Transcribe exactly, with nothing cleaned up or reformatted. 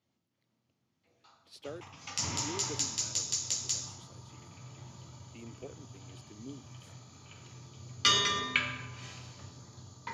To start, it really doesn't matter what type of exercise you do. The important thing is to move.